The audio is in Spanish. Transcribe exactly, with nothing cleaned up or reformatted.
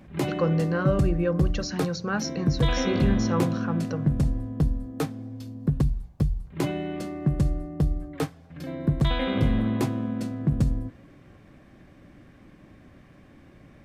El condenado vivió muchos años más en su exilio en Southampton.